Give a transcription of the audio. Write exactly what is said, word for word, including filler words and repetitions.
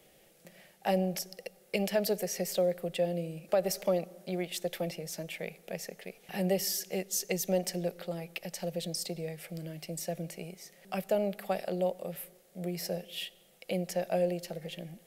And in terms of this historical journey, by this point you reach the twentieth century, basically. And this it's, is meant to look like a television studio from the nineteen seventies. I've done quite a lot of research into early television,